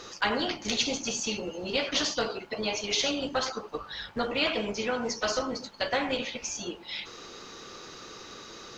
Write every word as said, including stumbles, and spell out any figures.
Они личности сильные, нередко жестокие в принятии решений и поступках, но при этом наделенные способностью к тотальной рефлексии.